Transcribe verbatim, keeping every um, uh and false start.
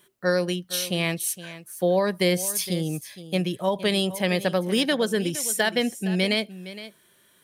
early chance for this team in the opening ten minutes. I believe it was in the seventh minute.